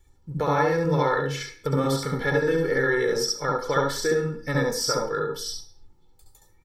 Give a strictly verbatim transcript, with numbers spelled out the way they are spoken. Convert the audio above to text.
By and large, the most competitive areas are Clarkston and its suburbs.